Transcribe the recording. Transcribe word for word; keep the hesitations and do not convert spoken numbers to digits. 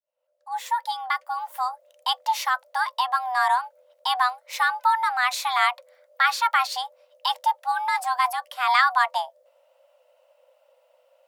Wushu কিংবা kung fu একটি শক্ত এবং নরম এবং সম্পূর্ণ মার্শাল আর্ট, পাশাপাশি একটি পূর্ণ যোগাযোগ খেলাও বটে।